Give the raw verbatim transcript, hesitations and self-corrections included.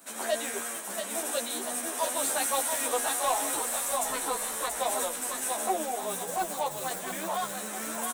très dur, très dur, venir, entre cinquante sur cinquante, cinquante, cinquante, pour droite trente ceinture.